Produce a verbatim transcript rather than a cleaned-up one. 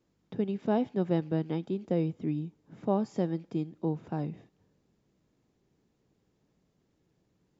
twenty five November nineteen thirty three four seventeen O five